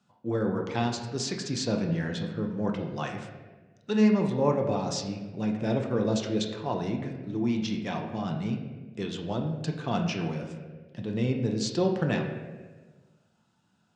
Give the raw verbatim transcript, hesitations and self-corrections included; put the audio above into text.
where we're past the sixty-seven years of her mortal life, the name of Laura Bassi, like that of her illustrious colleague Luigi Galvani, is one to conjure with, and a name that is still pronounced.